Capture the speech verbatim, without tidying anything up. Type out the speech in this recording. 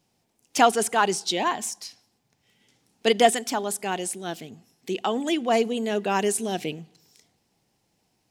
tells us God is just, but it doesn't tell us God is loving. The only way we know God is loving